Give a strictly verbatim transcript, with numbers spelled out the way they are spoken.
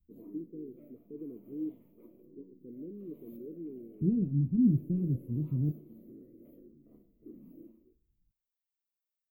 لا لا محمد سعد الصراحة برضه